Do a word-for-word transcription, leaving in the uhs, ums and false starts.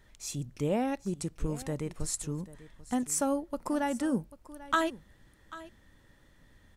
She dared me to prove that it was true, and so what could I do? I...